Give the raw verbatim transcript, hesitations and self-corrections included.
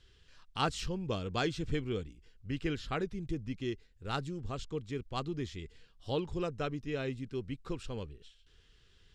আজ সোমবার বাইশে ফেব্রুয়ারি বিকেল সাড়ে তিনটের দিকে রাজু ভাস্কর্যের পাদদেশে হল খোলার দাবিতে আয়োজিত বিক্ষোভ সমাবেশ।